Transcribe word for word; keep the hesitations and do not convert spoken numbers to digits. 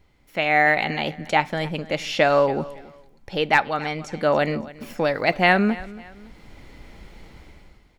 fair, and I definitely think the show paid that woman to go and flirt with him.